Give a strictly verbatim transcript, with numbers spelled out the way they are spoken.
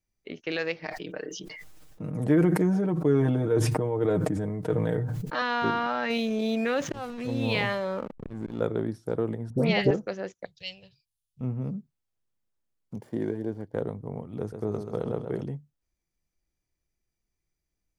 el que lo deja, iba a decir. Yo creo que eso se lo puede leer así como gratis en internet. Ay, no sabía. Como de la revista Rolling Stone. Mira las cosas que aprendo. Uh-huh. Sí, de ahí le sacaron como las cosas para la peli.